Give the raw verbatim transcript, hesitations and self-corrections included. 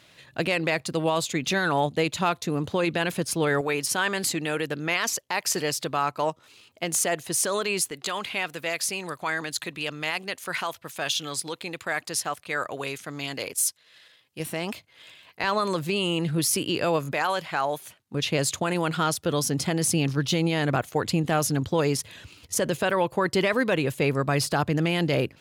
Again, back to the Wall Street Journal, they talked to employee benefits lawyer Wade Simons, who noted the mass exodus debacle and said facilities that don't have the vaccine requirements could be a magnet for health professionals looking to practice healthcare away from mandates. You think? Alan Levine, who's C E O of Ballot Health, which has twenty-one hospitals in Tennessee and Virginia and about fourteen thousand employees, said the federal court did everybody a favor by stopping the mandate.